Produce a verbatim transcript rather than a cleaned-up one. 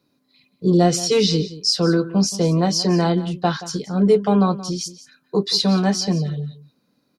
Il a siégé sur le conseil national du parti indépendantiste Option nationale.